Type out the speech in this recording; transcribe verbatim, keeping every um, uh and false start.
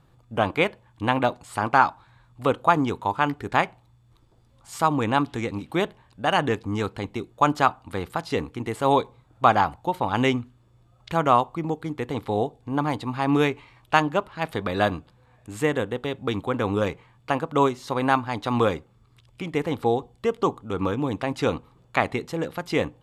đoàn kết, năng động, sáng tạo, vượt qua nhiều khó khăn thử thách. Sau mười năm thực hiện nghị quyết đã đạt được nhiều thành tựu quan trọng về phát triển kinh tế xã hội, bảo đảm quốc phòng an ninh. Theo đó, quy mô kinh tế thành phố năm hai nghìn không trăm hai mươi tăng gấp hai phẩy bảy lần, giê đê pê bình quân đầu người tăng gấp đôi so với năm hai nghìn không trăm mười. Kinh tế thành phố tiếp tục đổi mới mô hình tăng trưởng, cải thiện chất lượng phát triển,